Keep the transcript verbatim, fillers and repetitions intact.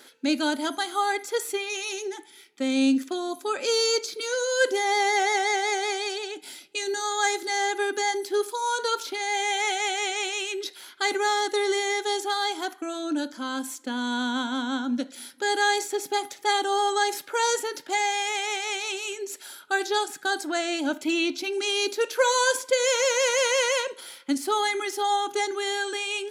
May God help my heart to sing, thankful for each new day. You know I've never been too fond of change. I'd rather live as I have grown accustomed, but I suspect that all life's present pains are just God's way of teaching me to trust Him, and so I'm resolved and willing